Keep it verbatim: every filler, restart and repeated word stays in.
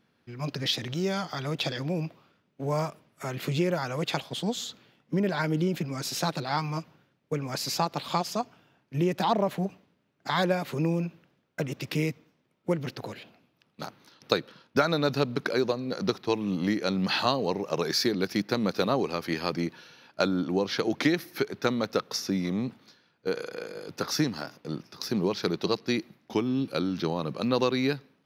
المنطقة الشرقية على وجه العموم والفجيرة على وجه الخصوص من العاملين في المؤسسات العامة والمؤسسات الخاصة ليتعرفوا على فنون الاتيكيت والبروتوكول. نعم. طيب دعنا نذهب بك أيضا دكتور للمحاور الرئيسية التي تم تناولها في هذه الورشة، وكيف تم تقسيم تقسيمها تقسيم الورشة لتغطي كل الجوانب النظرية